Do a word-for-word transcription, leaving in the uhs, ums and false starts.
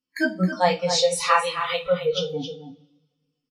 could look like as just having hypervigilant